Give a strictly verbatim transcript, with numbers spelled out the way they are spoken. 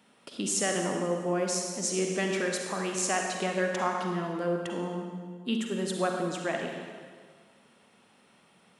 he said in a low voice as the adventurous party sat together talking in a low tone, each with his weapons ready.